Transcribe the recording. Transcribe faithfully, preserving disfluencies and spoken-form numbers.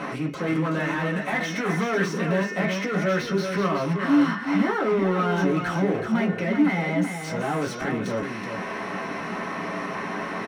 He played one that had an extra verse, and this extra verse was from J. Cole. Oh my goodness. So that was pretty dope.